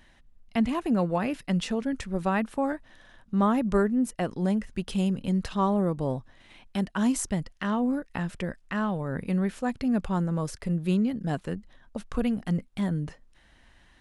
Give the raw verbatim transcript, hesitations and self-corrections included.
And having a wife and children to provide for, my burdens at length became intolerable, and I spent hour after hour in reflecting upon the most convenient method of putting an end.